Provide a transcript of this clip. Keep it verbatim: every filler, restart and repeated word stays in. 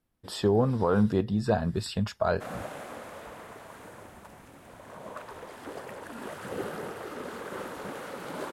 Fraktion wollen wir diese ein bisschen spalten.